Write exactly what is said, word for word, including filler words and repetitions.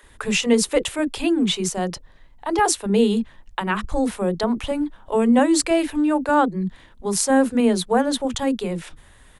"Cushion is fit for a king," she said, "and as for me, an apple for a dumpling or a nosegay from your garden will serve me as well as what I give."